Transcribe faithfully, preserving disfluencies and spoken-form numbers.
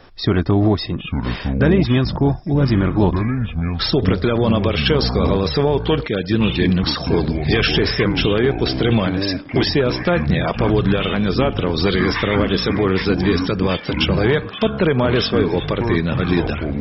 сёлета ўвосень. Далей з Менску Владимир Глот. Супраць Лявона Баршчэўскага галасаваў толькі адзін удзельнік сходу. Яшчэ сем чалавек устрымаліся. Усе астатнія, а паводле арганізатараў зарэгістраваліся больш за двести двадцать чалавек, падтрымалі свайго партыйнага лідара.